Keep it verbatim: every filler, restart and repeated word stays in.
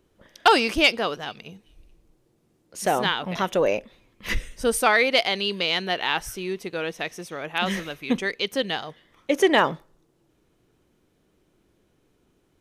Oh, you can't go without me. So okay. I'll have to wait. So sorry to any man that asks you to go to Texas Roadhouse in the future. It's a no. It's a no.